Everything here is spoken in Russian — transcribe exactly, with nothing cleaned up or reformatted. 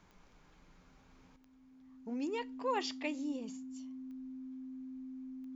у меня кошка есть